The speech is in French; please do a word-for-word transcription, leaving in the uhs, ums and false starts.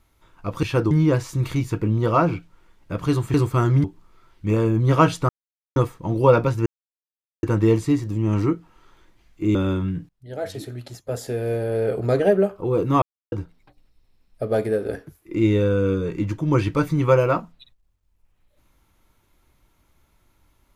Après Shadow, mini Assassin's Creed qui s'appelle Mirage. Et après ils ont fait, ils ont fait un mini. Mais euh, Mirage c'était un spin-off. En gros à la base c'était un D L C, c'est devenu un jeu. Et euh... Mirage c'est celui qui se passe euh, au Maghreb là? Ouais, non à Bagdad. À Bagdad, ouais. Et, euh, et du coup moi j'ai pas fini Valhalla.